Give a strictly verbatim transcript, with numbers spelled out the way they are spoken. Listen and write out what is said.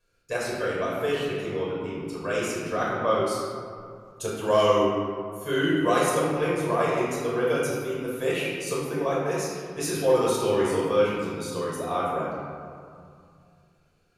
desecrated by fish, the king ordered people to race in dragon boats, to throw food, rice dumplings, right, into the river to feed the fish, something like this. This is one of the stories or versions of the stories that I've read.